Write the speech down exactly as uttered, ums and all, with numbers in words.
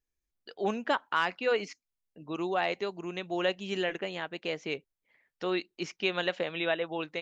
उनका आके और इस गुरु आए थे और गुरु ने बोला कि ये लड़का यहाँ पे कैसे है? तो इसके मतलब फैमिली वाले बोलते